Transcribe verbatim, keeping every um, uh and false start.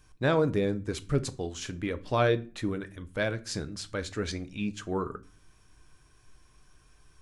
Now and then, this principle should be applied to an emphatic sentence by stressing each word.